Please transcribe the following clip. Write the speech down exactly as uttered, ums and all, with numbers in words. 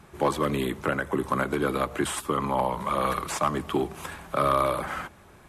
pozvani pre nekoliko nedelja da prisustvujemo uh, samitu uh,